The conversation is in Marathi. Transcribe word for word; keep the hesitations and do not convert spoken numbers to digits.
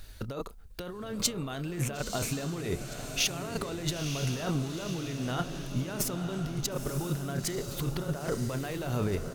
तरुणांचे मानले जात असल्यामुळे शाळा कॉलेजांमधल्या मुला मुलींना या संबंधीच्या प्रबोधनाचे सूत्रधार बनायला हवे.